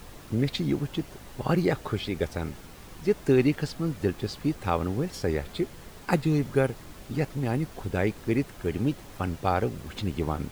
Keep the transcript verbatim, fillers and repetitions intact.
مےٚ چھ یہ وٕچھتھ واریاہ خوشی گژھان ز تٲریخس منٛز دلچسپی تھاون وٲلۍ سیاح چھ عجٲیب گر یتھ میانہ کھُدایہ کٔرتھ کٔڑۍمٕتۍ فن پارٕ وٕچھنہ یوان۔